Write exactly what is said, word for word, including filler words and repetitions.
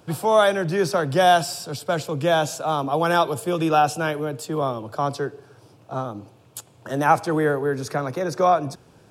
Before I introduce our guests, our special guests, um, I went out with Fieldy last night. We went to um, a concert, um, and after we were, we were just kind of like, hey, let's go out and